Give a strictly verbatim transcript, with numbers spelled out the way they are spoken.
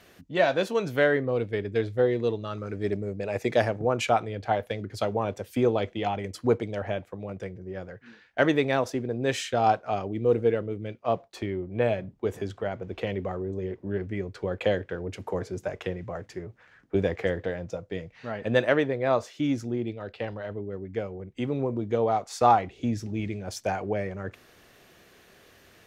Yeah, this one's very motivated. There's very little non-motivated movement. I think I have one shot in the entire thing because I want it to feel like the audience whipping their head from one thing to the other. Everything else, even in this shot, uh, we motivate our movement up to Ned with his grab of the candy bar really revealed to our character, which of course is that candy bar to who that character ends up being. Right. And then everything else, he's leading our camera everywhere we go. When, even when we go outside, he's leading us that way. And our